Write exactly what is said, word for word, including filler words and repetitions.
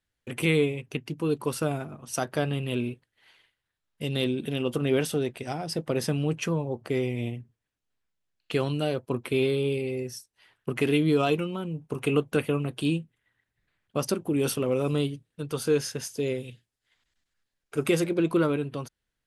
ver qué, qué tipo de cosa sacan en el, en el, en el otro universo, de que, ah, se parece mucho, o que, qué onda, por qué es, por qué revivió Iron Man, por qué lo trajeron aquí. Va a estar curioso, la verdad, me, entonces, este, creo que ya sé qué película ver entonces.